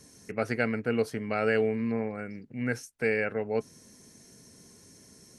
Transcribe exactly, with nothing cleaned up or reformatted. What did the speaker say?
y básicamente los invade uno en un este robot